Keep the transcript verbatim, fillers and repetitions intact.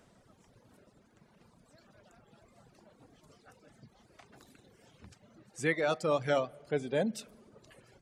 Sehr geehrter Herr Präsident,